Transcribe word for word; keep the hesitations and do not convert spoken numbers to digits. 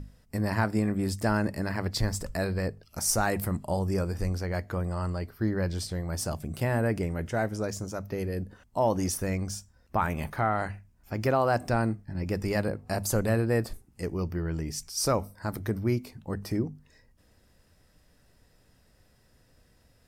and I have the interviews done and I have a chance to edit it aside from all the other things I got going on, like re-registering myself in Canada, getting my driver's license updated, all these things, buying a car. If I get all that done and I get the edit episode edited, it will be released. So have a good week or two.